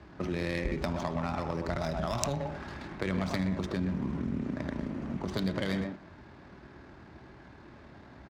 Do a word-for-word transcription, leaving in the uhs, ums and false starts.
le quitamos alguna, algo de carga de trabajo, pero más en cuestión, en cuestión de prevención.